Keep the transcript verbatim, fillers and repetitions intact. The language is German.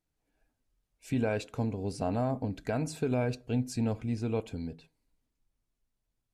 Vielleicht kommt Rosanna und ganz vielleicht bringt sie noch Lieselotte mit.